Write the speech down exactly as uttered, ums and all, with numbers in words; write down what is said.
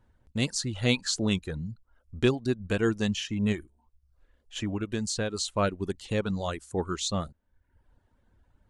Nancy Hanks Lincoln builded better than she knew. She would have been satisfied with a cabin life for her son.